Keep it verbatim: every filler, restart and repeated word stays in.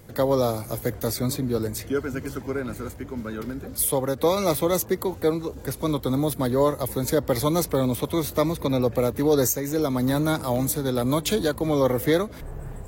a cabo la afectación sin violencia. ¿Quiero pensar que esto ocurre en las horas pico mayormente? Sobre todo en las horas pico, que es cuando tenemos mayor afluencia de personas, pero nosotros estamos con el operativo de seis de la mañana a once de la noche, ya como lo refiero.